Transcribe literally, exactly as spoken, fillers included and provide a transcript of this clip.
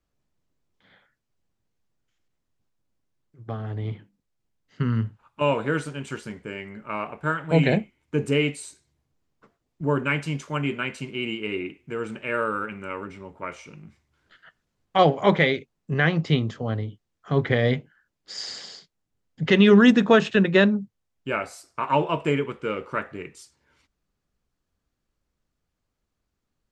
Bonnie. Hmm. Oh, here's an interesting thing. Uh, Okay. apparently, the dates were nineteen twenty and nineteen eighty-eight. There was an error in the original question. Oh, okay. nineteen twenty. Okay. S- Can you read the question again? Yes, I- I'll update it with the correct dates.